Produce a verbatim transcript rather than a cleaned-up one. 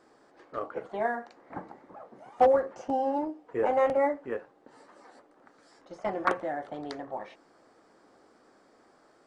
Okay. If they're fourteen yeah. and under, yeah. just send them right there if they need an abortion.